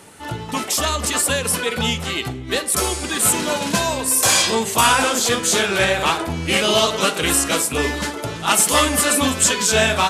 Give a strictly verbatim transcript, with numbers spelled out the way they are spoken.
Tu kształcie ser z pierniki, więc kup, gdy sunął nos. Faro się przelewa i loto tryska znów, a słońce znów przygrzewa